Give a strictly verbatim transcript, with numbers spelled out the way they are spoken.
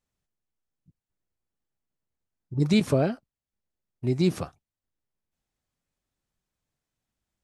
نضيفة ها؟ نضيفة.